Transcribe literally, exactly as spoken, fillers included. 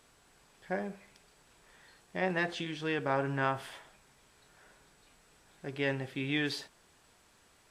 Okay, and that's usually about enough. Again, if you use